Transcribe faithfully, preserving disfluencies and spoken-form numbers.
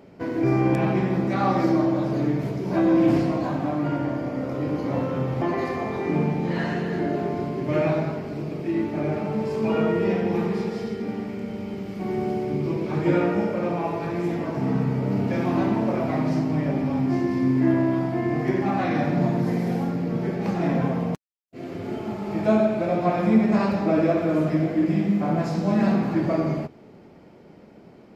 Kita dalam hal ini kita harus belajar dalam hidup ini karena semuanya harus dibangun.